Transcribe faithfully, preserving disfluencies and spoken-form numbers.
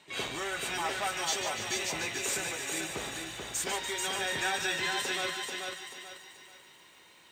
Word from my partner, show a bitch nigga sympathy. Smoking on that Dodger, Dodger, Dodger.